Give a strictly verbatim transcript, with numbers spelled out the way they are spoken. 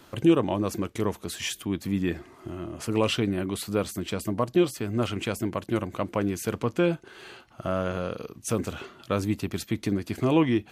партнером, а у нас маркировка существует в виде э, соглашения о государственно-частном партнерстве. Нашим частным партнером компании ЦРПТ, э, Центр развития перспективных технологий.